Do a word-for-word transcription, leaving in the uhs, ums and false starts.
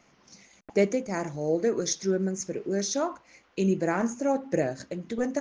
Dit het herhaalde oorstromings veroorsaak en die Brandstraatbrug in twintig